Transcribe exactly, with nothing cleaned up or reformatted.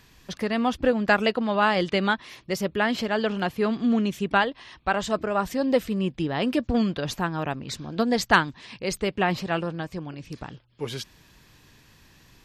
Pues queremos preguntarle cómo va el tema de ese Plan Xeral de Ordenación Municipal para su aprobación definitiva. ¿En qué punto están ahora mismo? ¿Dónde están este Plan Xeral de Ordenación Municipal? Pues es